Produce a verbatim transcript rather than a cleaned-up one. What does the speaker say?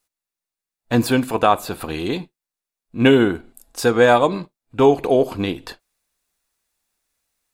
En sind wir da zufrieden? Nö, zu warm, dort auch nicht.